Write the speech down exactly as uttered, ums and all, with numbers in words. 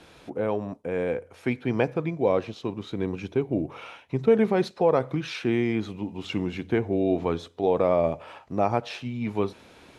é, um, é feito em metalinguagem sobre o cinema de terror. Então ele vai explorar clichês do- dos filmes de terror, vai explorar narrativas.